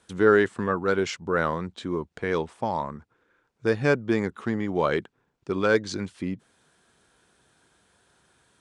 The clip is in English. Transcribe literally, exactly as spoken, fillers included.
vary from a reddish brown to a pale fawn, the head being a creamy white, the legs and feet